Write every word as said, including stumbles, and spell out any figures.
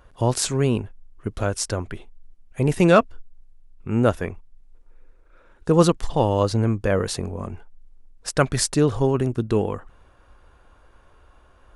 "All serene," replied Stumpy. "Anything up?" "Nothing." There was a pause, an embarrassing one. Stumpy still holding the door.